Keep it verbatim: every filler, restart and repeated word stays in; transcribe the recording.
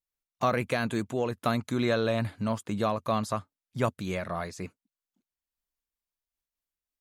Ari kääntyi puolittain kyljelleen, nosti jalkaansa ja pieraisi.